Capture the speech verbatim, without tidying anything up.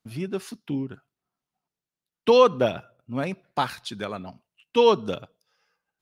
vida futura. Toda, não é em parte dela não, toda